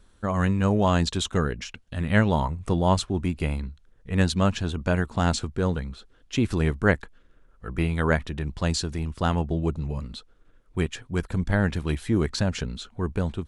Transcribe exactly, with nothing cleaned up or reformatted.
are in no wise discouraged, and ere long the loss will be gain, inasmuch as a better class of buildings, chiefly of brick, are being erected in place of the inflammable wooden ones, which, with comparatively few exceptions, were built of